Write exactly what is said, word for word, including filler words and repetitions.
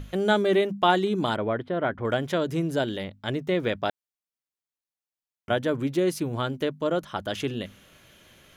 तेन्नामेरेन पाली मारवाडच्या राठोडांच्या अधीन जाल्लें आनी ते वेपारी राजा विजय सिंहान तें परत हाताशिल्लें.